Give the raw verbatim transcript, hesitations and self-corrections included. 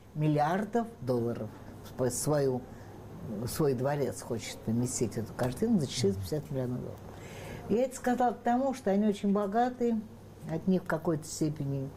миллиардов долларов в свою, в свой дворец хочет поместить эту картину за четыреста пятьдесят миллионов долларов. Я это сказала потому, что они очень богатые, от них в какой-то степени